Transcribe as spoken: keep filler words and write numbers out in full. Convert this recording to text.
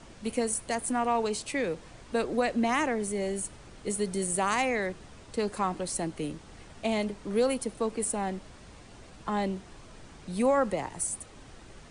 because that's not always true. But what matters is, is the desire to accomplish something, and really to focus on, on your best.